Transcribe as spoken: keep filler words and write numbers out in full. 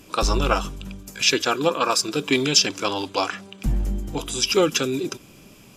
qazanaraq peşəkarlar arasında dünya çempionu olublar. otuz iki ölkənin